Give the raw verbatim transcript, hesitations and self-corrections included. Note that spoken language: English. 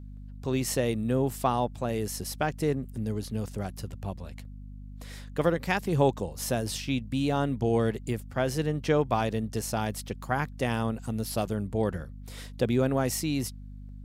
Police say no foul play is suspected and there was no threat to the public. Governor Kathy Hochul says she'd be on board if President Joe Biden decides to crack down on the southern border. W N Y C's